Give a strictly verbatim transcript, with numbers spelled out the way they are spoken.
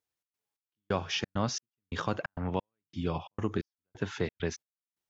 گیاهشناسی که میخواد انواع گیاها رو به صورت فهرستی